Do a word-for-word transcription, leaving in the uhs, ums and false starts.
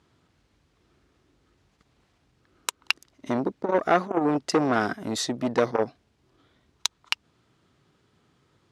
Mbepɔ ahorow ntam a nsu bi da hɔ.